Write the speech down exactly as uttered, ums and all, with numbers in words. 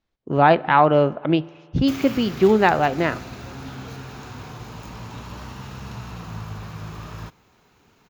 right out of, I mean, he could be doing that right now.